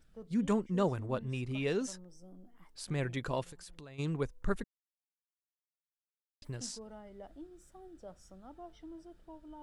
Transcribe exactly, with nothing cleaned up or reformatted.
You don't know in what need he is, Smerdikov explained with perfect